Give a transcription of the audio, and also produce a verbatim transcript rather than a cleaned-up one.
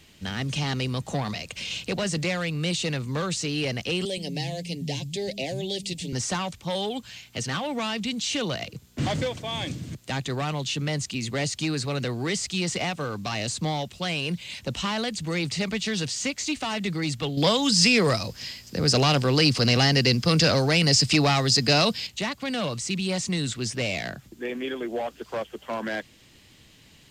I'm Cammie McCormick. It was a daring mission of mercy. An ailing American doctor airlifted from the South Pole has now arrived in Chile. I feel fine. Doctor Ronald Shemensky's rescue is one of the riskiest ever by a small plane. The pilots braved temperatures of sixty-five degrees below zero. There was a lot of relief when they landed in Punta Arenas a few hours ago. Jack Renault of C B S News was there. They immediately walked across the tarmac.